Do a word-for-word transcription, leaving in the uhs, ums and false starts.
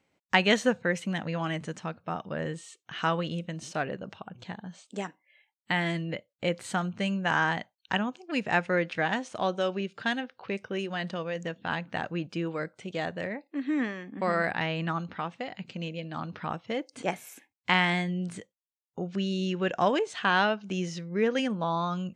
I guess the first thing that we wanted to talk about was how we even started the podcast. Yeah. And it's something that I don't think we've ever addressed, although we've kind of quickly went over the fact that we do work together mm-hmm, for mm-hmm. a nonprofit, a Canadian nonprofit. Yes. And we would always have these really long